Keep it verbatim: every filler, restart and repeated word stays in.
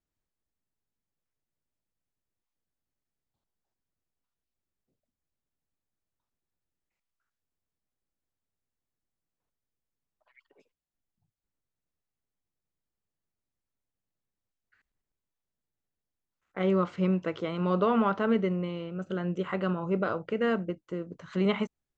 ايوه فهمتك، يعني الموضوع معتمد ان مثلا دي حاجه موهبه او كده بت... بتخليني احس